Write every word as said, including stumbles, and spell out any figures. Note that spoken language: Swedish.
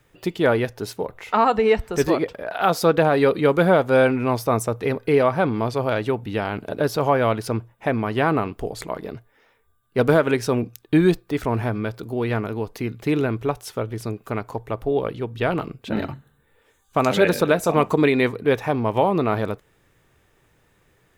tycker jag är jättesvårt. Ja, det är jättesvårt. Det tycker, alltså det här, jag, jag behöver någonstans att är, är jag hemma så har jag jobbhjärn, eller så har jag liksom hemmahjärnan påslagen. Jag behöver liksom ut ifrån hemmet och gå, gärna gå till, till en plats för att liksom kunna koppla på jobbhjärnan, känner mm. jag. För annars ja, är det så lätt att man kommer in i du vet, hemmavanorna hela tiden.